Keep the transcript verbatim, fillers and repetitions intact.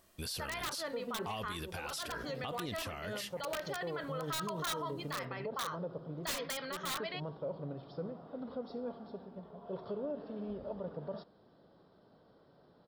the servants. I'll be the pastor. I'll be in charge. แล้ววอเชอร์นี่มันมูลค่าคร่าวๆห้องที่จ่ายไปหรือเปล่าจ่ายเต็มนะคะไม่ได้ منطقة أخرى مانيش بسميها هذا ب خمسين وخمسة وثلاثين القروار فيه أبرك برشا